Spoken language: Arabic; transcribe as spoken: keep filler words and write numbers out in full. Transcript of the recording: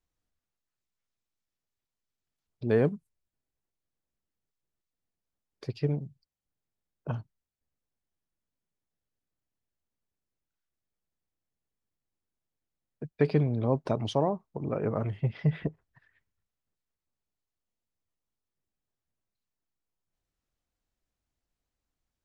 ليه؟ تكن. آه. التكن اللي هو بتاع المصارعة ولا يعني؟